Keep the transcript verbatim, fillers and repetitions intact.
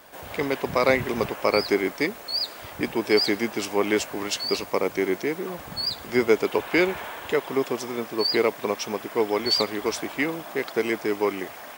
και με το παράγγελμα του παρατηρητή ή του διευθυντή της βολής που βρίσκεται στο παρατηρητήριο, δίδεται το πυρ και ακολούθως δίδεται το πυρ από τον αξιωματικό βολή στο αρχικό στοιχείο και εκτελείται η βολή.